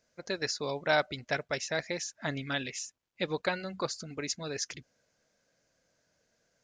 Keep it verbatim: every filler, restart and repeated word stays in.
Parte de su obra a pintar paisajes, animales, evocando un costumbrismo descriptivo.